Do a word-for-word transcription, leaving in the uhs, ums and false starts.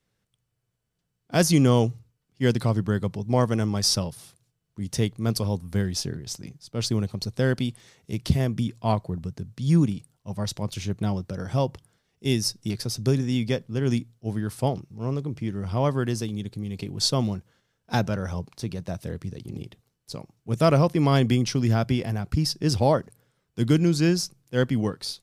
As you know, here at the Coffee Breakup, both Marvin and myself, we take mental health very seriously, especially when it comes to therapy. It can be awkward, but the beauty of our sponsorship now with BetterHelp is the accessibility that you get literally over your phone or on the computer, however it is that you need to communicate with someone at BetterHelp to get that therapy that you need. So without a healthy mind, being truly happy and at peace is hard. The good news is therapy works.